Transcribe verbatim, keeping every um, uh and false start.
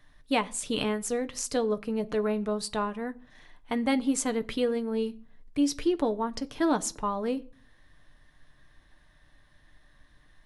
"Yes," he answered, still looking at the Rainbow's Daughter, and then he said appealingly, "These people want to kill us, Polly."